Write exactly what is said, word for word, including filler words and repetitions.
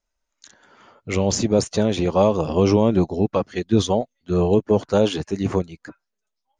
Jean-Sébastien Girard rejoint le groupe après deux ans de reportage téléphonique.